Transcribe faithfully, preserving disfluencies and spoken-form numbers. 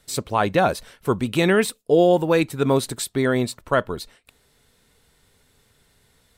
supply does, for beginners all the way to the most experienced preppers.